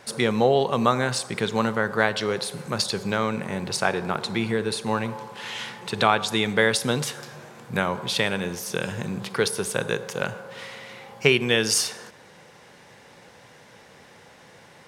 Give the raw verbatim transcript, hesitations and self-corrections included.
must be a mole among us because one of our graduates must have known and decided not to be here this morning to dodge the embarrassment. No, Shannon is, uh, and Krista said that uh, Hayden is